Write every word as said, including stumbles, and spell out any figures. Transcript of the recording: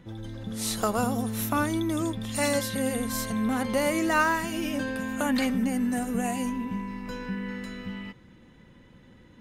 So I'll find new pleasures in my daylight, running in the rain.